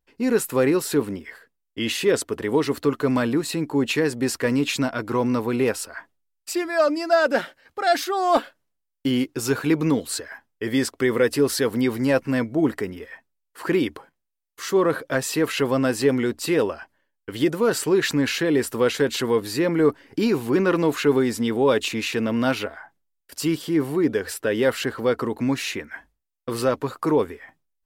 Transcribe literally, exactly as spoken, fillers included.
и растворился в них. Исчез, потревожив только малюсенькую часть бесконечно огромного леса. «Семён, не надо! Прошу!» И захлебнулся. Визг превратился в невнятное бульканье, в хрип, в шорох осевшего на землю тела, в едва слышный шелест вошедшего в землю и вынырнувшего из него очищенным ножа, в тихий выдох стоявших вокруг мужчин, в запах крови.